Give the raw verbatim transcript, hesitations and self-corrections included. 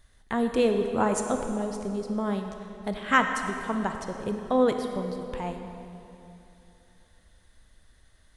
idea would rise uppermost in his mind and had to be combated in all its forms of pain.